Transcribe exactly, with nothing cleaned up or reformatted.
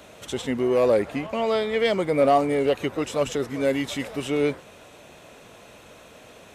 Wcześniej były alejki, no ale nie wiemy generalnie, w jakich okolicznościach zginęli ci, którzy